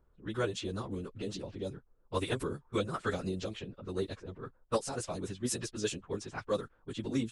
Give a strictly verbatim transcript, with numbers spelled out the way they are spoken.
regretted she had not ruined Genji altogether, while the Emperor, who had not forgotten the injunction of the late ex-Emperor, felt satisfied with his recent disposition towards his half-brother, which he believed